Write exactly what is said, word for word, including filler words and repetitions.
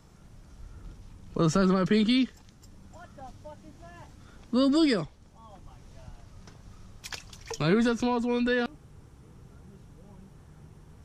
What, the size of my pinky? What the fuck is that? Little bluegill. Oh my god. Now, who's that smallest one day?